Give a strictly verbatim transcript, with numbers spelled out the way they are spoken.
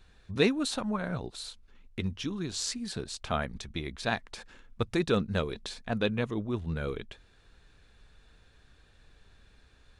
They were somewhere else, in Julius Caesar's time to be exact, but they don't know it, and they never will know it.